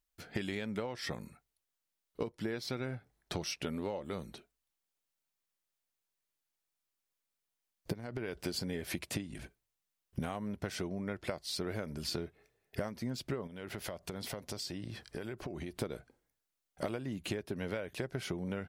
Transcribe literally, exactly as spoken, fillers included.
Helene Larsson. Uppläsare Torsten Wahlund. Den här berättelsen är fiktiv. Namn, personer, platser och händelser är antingen sprungna ur författarens fantasi eller påhittade. Alla likheter med verkliga personer